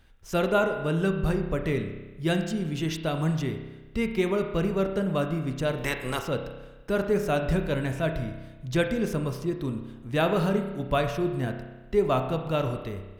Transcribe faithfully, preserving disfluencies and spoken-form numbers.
सरदार वल्लभभाई पटेल यांची विशेषता म्हणजे ते केवळ परिवर्तनवादी विचार देत नसत, तर ते साध्य करण्यासाठी जटिल समस्येतून व्यावहारिक उपाय शोधण्यात ते वाकबगार होते.